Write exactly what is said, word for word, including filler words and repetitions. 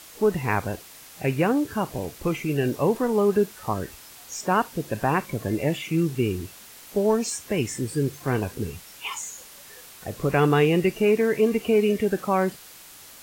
would have it, a young couple pushing an overloaded cart stopped at the back of an S U V, four spaces in front of me. Yes! I put on my indicator, indicating to the cars,